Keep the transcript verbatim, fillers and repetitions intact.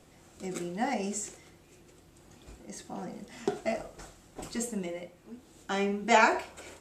it'd be nice. It's falling in. Uh, just a minute. I'm back,